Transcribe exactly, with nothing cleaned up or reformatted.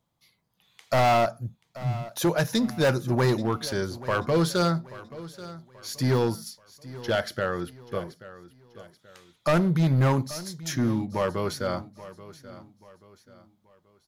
Uh, uh, so I think that the way it works is Barbossa, Barbossa steals Jack Sparrow's boat. Unbeknownst to Barbossa,